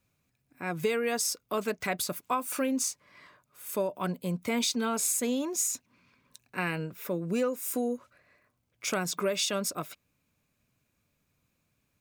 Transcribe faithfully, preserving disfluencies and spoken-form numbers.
uh, various other types of offerings for unintentional sins and for willful transgressions of